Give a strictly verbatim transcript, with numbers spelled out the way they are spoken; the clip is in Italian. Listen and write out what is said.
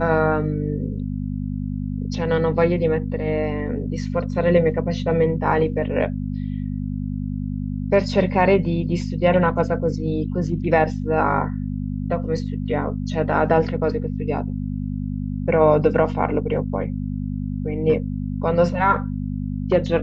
Uhm, cioè non ho voglia di mettere di sforzare le mie capacità mentali per per cercare di di studiare una cosa così così diversa da da come studiavo, cioè da da altre cose che ho studiato. Però dovrò farlo prima o poi. Quindi quando sarà ti aggiornerò.